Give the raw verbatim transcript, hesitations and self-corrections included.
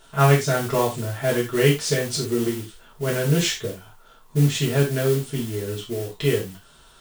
Alexandrovna had a great sense of relief when Anushka, whom she had known for years, walked in.